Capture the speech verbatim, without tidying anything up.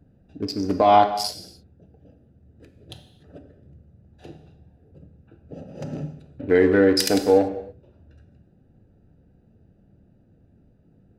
This is the box. Very, very simple.